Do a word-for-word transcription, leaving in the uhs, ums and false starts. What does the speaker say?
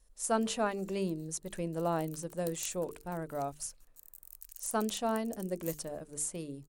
Sunshine gleams between the lines of those short paragraphs. Sunshine and the glitter of the sea.